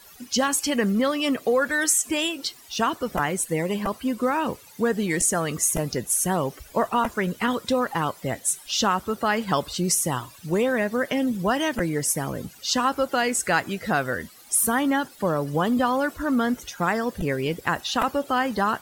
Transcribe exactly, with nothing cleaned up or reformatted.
Just hit a million orders stage? Shopify's there to help you grow. Whether you're selling scented soap or offering outdoor outfits, Shopify helps you sell. Wherever and whatever you're selling, Shopify's got you covered. Sign up for a one dollar per month trial period at shopify dot